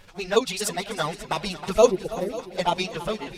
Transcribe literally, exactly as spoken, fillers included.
We know Jesus and make him known by being devoted to the Lord and by being devoted